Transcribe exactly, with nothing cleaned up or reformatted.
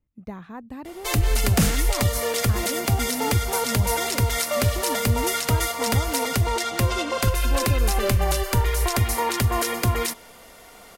ᱰᱟᱦᱟᱨ ᱫᱷᱟᱨᱮ ᱨᱮ ᱫᱚᱠᱟᱱᱫᱟᱨ